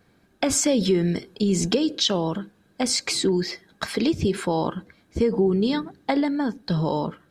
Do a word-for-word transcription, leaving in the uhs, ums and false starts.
Asagem yezga yeččur, aseksut qfel-it ifuṛ, taguni alamma d ṭṭhur.